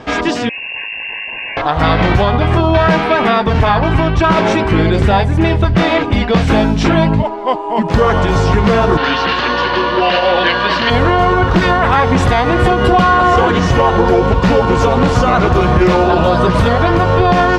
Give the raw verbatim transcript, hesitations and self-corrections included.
I have a wonderful wife, I have a powerful job. She criticizes me for being egocentric. You practice your mannerisms into the wall. If this mirror were clear, I'd be standing so tall. I saw you stop her over quotas on the side of the hill. I was observing the birds.